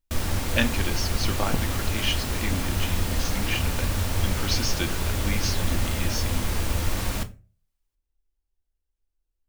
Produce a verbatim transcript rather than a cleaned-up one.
Encetus survived the Cretaceous-Paleogene extinction event and persisted at least into the Eocene.